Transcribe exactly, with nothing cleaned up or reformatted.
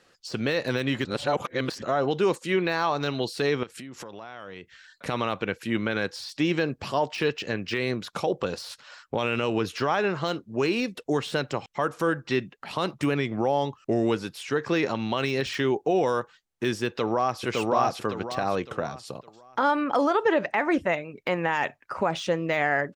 submit, and then you can shout. All right, we'll do a few now, and then we'll save a few for Larry coming up in a few minutes. Stephen Palchich and James Kolpis want to know, was Dryden Hunt waived or sent to Hartford? Did Hunt do anything wrong, or was it strictly a money issue, or is it the roster the spots for Vitaly Kravtsov? Um, a little bit of everything in that question there.